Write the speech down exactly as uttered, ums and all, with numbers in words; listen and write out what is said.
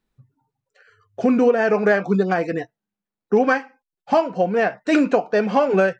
คุณดูแลโรงแรมคุณยังไงกันเนี่ยรู้ไหมห้องผมเนี่ยจิ้งจกเต็มห้องเลย